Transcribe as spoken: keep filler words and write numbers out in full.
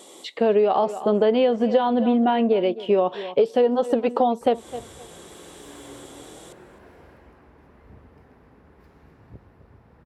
çıkarıyor aslında. Ne yazacağını bilmen gerekiyor. E işte nasıl bir konsept